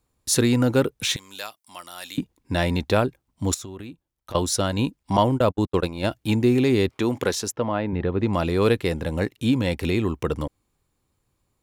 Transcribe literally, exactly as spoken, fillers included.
Srinagar, Shimla, Manali, Nainital, Mussoorie, Kausani, mount Abu തുടങ്ങിയ ഇന്ത്യയിലെ ഏറ്റവും പ്രശസ്തമായ നിരവധി മലയോര കേന്ദ്രങ്ങൾ ഈ മേഖലയിൽ ഉൾപ്പെടുന്നു.